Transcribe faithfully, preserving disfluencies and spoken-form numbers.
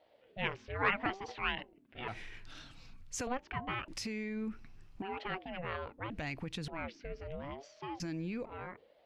Yes, you're right across the street. Yeah. So let's go back to, we were talking about Red Bank, which is where Susan lives. Susan, you are